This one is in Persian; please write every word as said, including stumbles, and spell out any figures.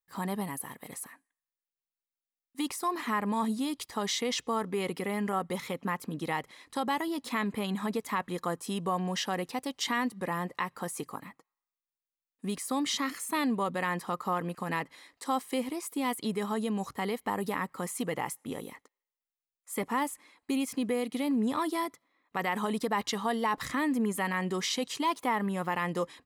کانه به نظر برسن. ویکسوم هر ماه یک تا شش بار برگرن را به خدمت می‌گیرد تا برای کمپین‌های تبلیغاتی با مشارکت چند برند عکاسی کند. ویکسوم شخصاً با برندها کار می‌کند تا فهرستی از ایده‌های مختلف برای عکاسی به دست بیاید. سپس بریتنی برگرن می‌آید و در حالی که بچه‌ها لبخند می‌زنند و شکلک در می‌آورند و